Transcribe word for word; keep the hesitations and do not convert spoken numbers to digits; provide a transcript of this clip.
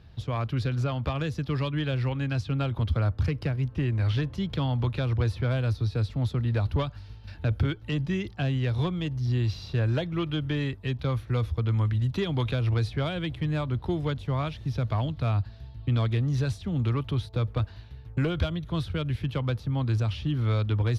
Bonsoir à tous, Elsa en parlait. C'est aujourd'hui la journée nationale contre la précarité énergétique. En Bocage-Bressuire, l'association Solidartois peut aider à y remédier. L'Agglo de B étoffe l'offre de mobilité en Bocage-Bressuire avec une aire de covoiturage qui s'apparente à une organisation de l'autostop. Le permis de construire du futur bâtiment des archives de Bressuire